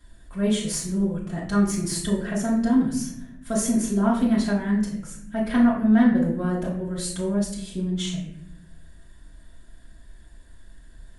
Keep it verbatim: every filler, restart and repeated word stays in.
Gracious Lord, that dancing stork has undone us, for since laughing at our antics, I cannot remember the word that will restore us to human shape.